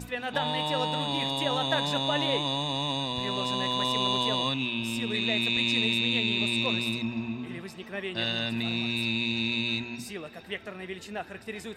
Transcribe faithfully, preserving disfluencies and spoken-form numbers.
на данное тело других тел, а также полей. Приложенная к массивному телу сила является причиной изменения его скорости или возникновения информации. Сила, как векторная величина, характеризуется